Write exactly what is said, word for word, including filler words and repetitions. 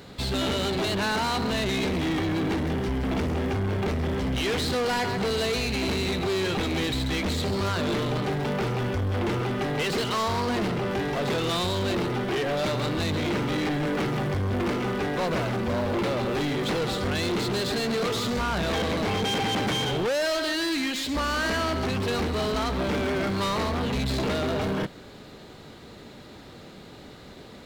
And I'll name you. You're so like the lady with a mystic smile. Is it only cause you're lonely you haven't named you? For that thought leaves a strangeness in your smile. Well, do you smile to tempt the lover, Mona Lisa?